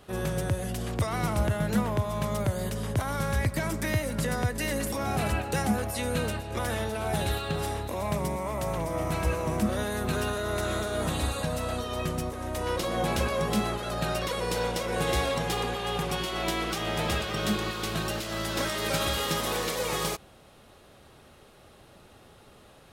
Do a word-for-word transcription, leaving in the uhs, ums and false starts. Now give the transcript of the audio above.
Paranoid, I can picture this world without you, my life. Oh, baby.